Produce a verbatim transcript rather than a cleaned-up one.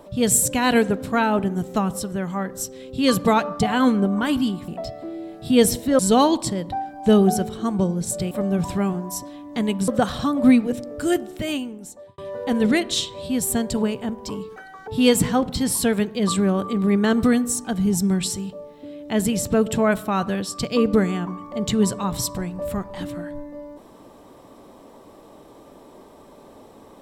He has scattered the proud in the thoughts of their hearts. He has brought down the mighty. He has exalted those of humble estate from their thrones and exalted the hungry with good things. And the rich he has sent away empty. He has helped his servant Israel in remembrance of his mercy, as he spoke to our fathers, to Abraham, and to his offspring forever.